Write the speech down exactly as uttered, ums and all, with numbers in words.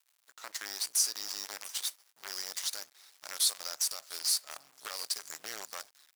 countries and cities even, which is really interesting. I know some of that stuff is um, relatively new, but